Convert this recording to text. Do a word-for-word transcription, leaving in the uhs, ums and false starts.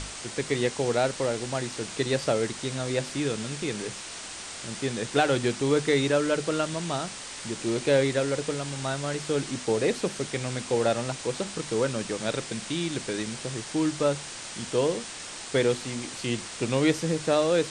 Yo te quería cobrar por algo, Marisol quería saber quién había sido, ¿no entiendes? ¿No entiendes? Claro, yo tuve que ir a hablar con la mamá, yo tuve que ir a hablar con la mamá de Marisol y por eso fue que no me cobraron las cosas, porque bueno, yo me arrepentí, le pedí muchas disculpas y todo, pero si, si tú no hubieses estado eso,